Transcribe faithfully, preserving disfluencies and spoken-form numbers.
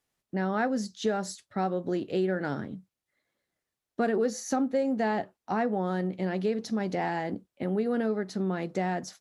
Now, I was just probably eight or nine, but it was something that I won, and I gave it to my dad, and we went over to my dad's